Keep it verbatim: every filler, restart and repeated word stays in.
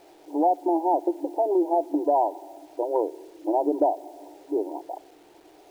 Watch my house. Let's pretend we have some dogs. Don't worry. We're not getting back. He doesn't want that.